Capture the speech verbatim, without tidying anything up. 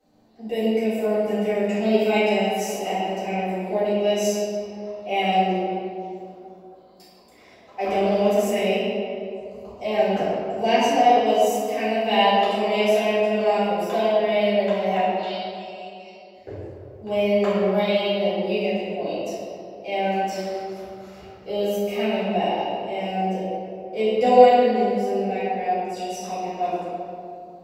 been confirmed that there are twenty-five deaths at the time of recording this, and I don't know what to say. And last night was kind of bad. The tornado sirens went off, it was thundering, and then it had wind and rain, and you get the point. And it was kind of bad. And it, don't mind the news in the background, it's just talking about